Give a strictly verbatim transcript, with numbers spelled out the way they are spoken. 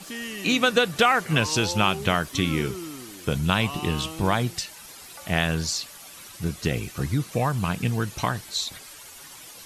Even the darkness is not dark to you. The night is bright as the day, for you form my inward parts.